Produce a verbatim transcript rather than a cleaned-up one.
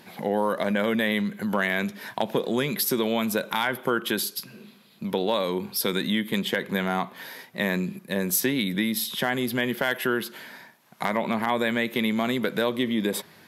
or a no-name brand. I'll put links to the ones that I've purchased below so that you can check them out and and see. These Chinese manufacturers, I don't know how they make any money, but they'll give you this